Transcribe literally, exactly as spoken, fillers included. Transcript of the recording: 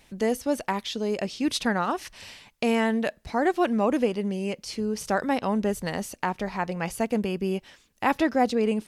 This was actually a huge turnoff and part of what motivated me to start my own business after having my second baby, after graduating